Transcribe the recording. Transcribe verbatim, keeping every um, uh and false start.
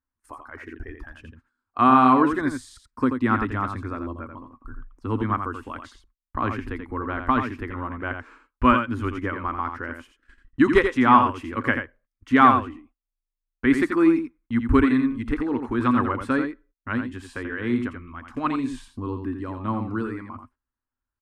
Fuck, I should have paid attention. Uh, we're just going to click Deontay Johnson because I love that motherfucker. So he'll be my first flex. Probably should take a quarterback. Probably should have taken a running back. But this is what you get with my mock drafts. You get geology. Okay, geology. Basically, you put in, you take a little quiz on their website, right? You just say your age. I'm in my twenties. Little did y'all know I'm really in my